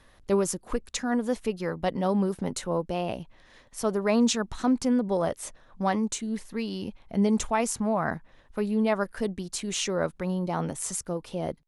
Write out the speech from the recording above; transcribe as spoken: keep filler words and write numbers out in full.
There was a quick turn of the figure, but no movement to obey. So the ranger pumped in the bullets, one, two, three, and then twice more, for you never could be too sure of bringing down the Cisco Kid.